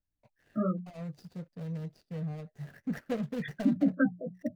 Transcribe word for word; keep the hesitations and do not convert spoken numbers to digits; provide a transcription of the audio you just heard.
うん。あ、うちちょっと エヌエイチケー 払ってないから無理かな。